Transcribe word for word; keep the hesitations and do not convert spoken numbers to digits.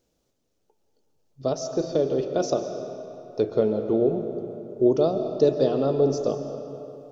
Was gefällt euch besser, der Kölner Dom oder der Berner Münster?